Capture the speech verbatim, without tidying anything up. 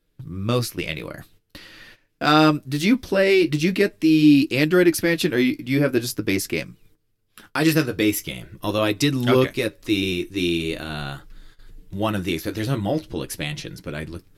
mostly anywhere. Um, did you play, did you get the Android expansion, or you, do you have the, just the base game? I just have the base game, although I did look okay. at the, the, uh, one of the, there's no multiple expansions, but I looked,